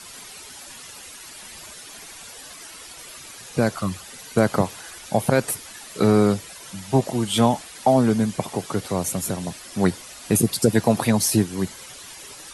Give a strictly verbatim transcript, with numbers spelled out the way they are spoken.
D'accord, d'accord. En fait, euh, beaucoup de gens ont le même parcours que toi, sincèrement. Oui. Et c'est tout à fait compréhensible, oui.